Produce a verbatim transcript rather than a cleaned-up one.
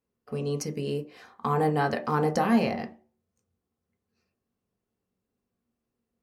We need to be on another, on a diet.